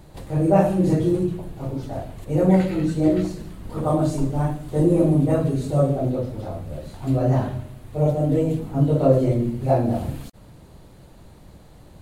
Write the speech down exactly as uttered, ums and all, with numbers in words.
que arribar fins aquí ha costat. Érem molt conscients que com a ciutat teníem un deute històric amb tots vosaltres, amb la llar, però també amb tota la gent gran d'abans.